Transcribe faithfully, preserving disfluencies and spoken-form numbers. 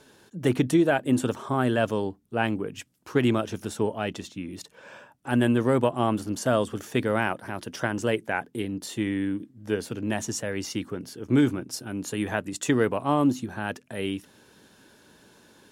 They could do that in sort of high-level language, pretty much of the sort I just used. And then the robot arms themselves would figure out how to translate that into the sort of necessary sequence of movements. And so you had these two robot arms, you had a